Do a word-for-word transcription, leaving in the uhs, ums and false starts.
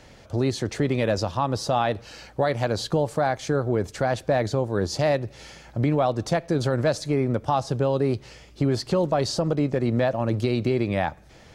Police are treating it as a homicide. Wright had a skull fracture with trash bags over his head. Meanwhile, detectives are investigating the possibility he was killed by somebody that he met on a gay dating app.